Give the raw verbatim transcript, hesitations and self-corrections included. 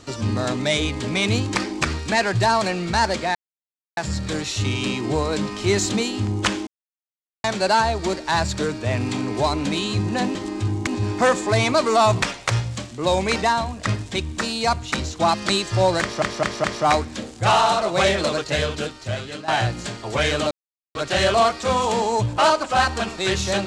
Mermaid Minnie, met her down in Madagascar. She would kiss me, and that I would ask her. Then one evening, her flame of love blow me down and pick me up. She swapped me for a tr tr tr trout. Got a whale of a tale to tell you lads, a whale of a tale or two of the flapping fish and